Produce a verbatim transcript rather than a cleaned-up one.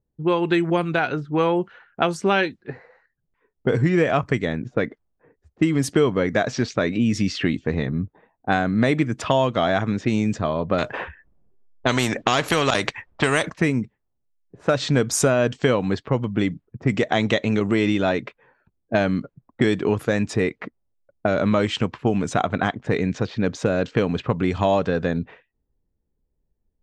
well, they won that as well. I was like, but who they're up against? Like Steven Spielberg, that's just like easy street for him. Um, maybe the Tar guy. I haven't seen Tar, but I mean, I feel like directing such an absurd film is probably to get and getting a really like um good, authentic, uh, emotional performance out of an actor in such an absurd film is probably harder than